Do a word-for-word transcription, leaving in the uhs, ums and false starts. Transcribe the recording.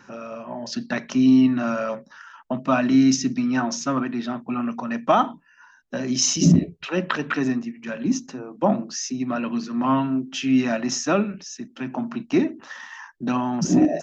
euh, on se taquine, euh, on peut aller se baigner ensemble avec des gens que l'on ne connaît pas. Euh, ici, c'est très, très, très individualiste. Bon, si malheureusement tu es allé seul, c'est très compliqué. Donc, c'est